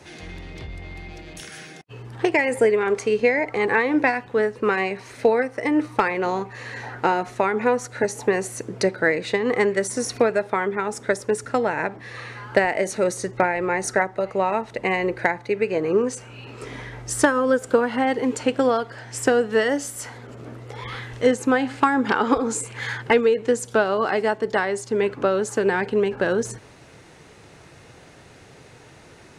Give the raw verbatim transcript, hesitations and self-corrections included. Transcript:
Hey guys, Lady Mom T here, and I am back with my fourth and final uh, farmhouse Christmas decoration, and this is for the farmhouse Christmas collab that is hosted by My Scrapbook Loft and Crafty Beginnings. So let's go ahead and take a look. So this is my farmhouse. I made this bow. I got the dies to make bows, so now I can make bows.